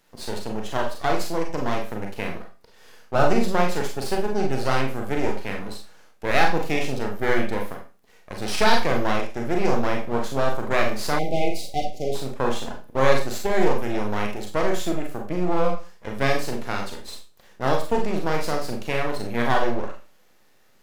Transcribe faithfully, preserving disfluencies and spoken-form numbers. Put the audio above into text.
system which helps isolate the mic from the camera. While these mics are specifically designed for video cameras, their applications are very different. As a shotgun mic, the video mic works well for grabbing sound bites up close and personal, whereas the stereo video mic is better suited for B-roll, events, and concerts. Now let's put these mics on some cameras and hear how they work.